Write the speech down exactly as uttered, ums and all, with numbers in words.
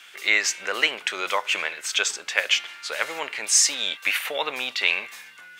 is the link to the document. It's just attached. So everyone can see before the meeting